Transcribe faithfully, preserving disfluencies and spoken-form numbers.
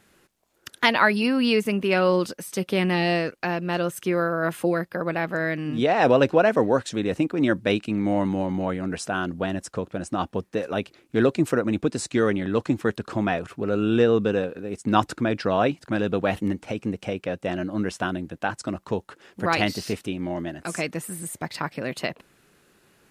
And are you using the old stick in a, a metal skewer or a fork or whatever? And yeah, well, like whatever works really. I think when you're baking more and more and more, you understand when it's cooked, when it's not. But the, like you're looking for it, when you put the skewer in, you're looking for it to come out with a little bit of, it's not to come out dry, it's come out a little bit wet, and then taking the cake out then and understanding that that's going to cook for right. ten to fifteen more minutes. Okay, this is a spectacular tip.